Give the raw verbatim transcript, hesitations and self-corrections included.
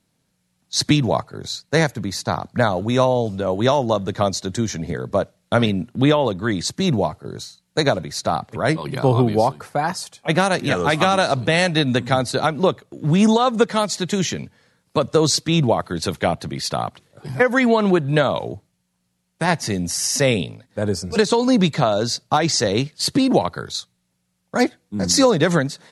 speed walkers, they have to be stopped. Now, we all know, we all love the Constitution here, but, I mean, we all agree, speed walkers, they got to be stopped, right? Oh, yeah, People obviously. who walk fast? I got to yeah, yeah I got to abandon the Constitution. Look, we love the Constitution, but those speed walkers have got to be stopped. Everyone would know that's insane. That is insane. But it's only because I say speed walkers, right? Mm. That's the only difference.